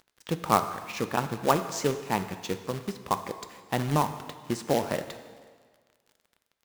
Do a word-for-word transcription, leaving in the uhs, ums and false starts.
Mister Parker shook out a white silk handkerchief from his pocket and mopped his forehead.